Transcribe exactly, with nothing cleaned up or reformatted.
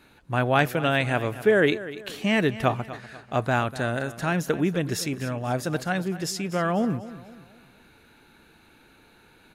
My wife and I have a very candid talk about uh, times that we've been deceived in our lives and the times we've deceived our own